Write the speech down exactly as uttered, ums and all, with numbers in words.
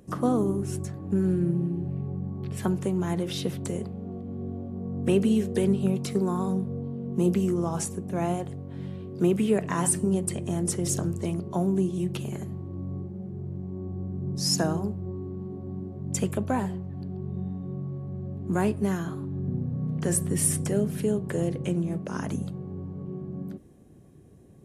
Closed. Hmm. Something might have shifted. Maybe you've been here too long. Maybe you lost the thread. Maybe you're asking it to answer something only you can. So, take a breath. Right now, does this still feel good in your body?